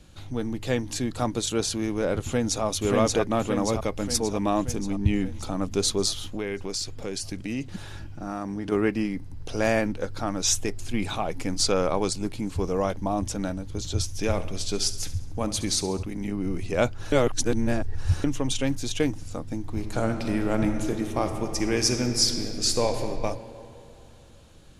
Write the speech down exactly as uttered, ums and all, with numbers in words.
When we came to Campus Rus, we were at a friend's house. We arrived at night. When I woke up and saw the mountain, we knew kind of this was where it was supposed to be. Um, we'd already planned a kind of step three hike, and so I was looking for the right mountain, and it was just, yeah, it was just, once we saw it, we knew we were here. Yeah, then uh, from strength to strength. I think we're currently running thirty-five, forty residents. We have a staff of about